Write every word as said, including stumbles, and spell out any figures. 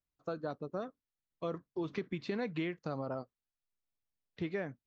रास्ता जाता था और उसके पीछे ना गेट था हमारा। ठीक है।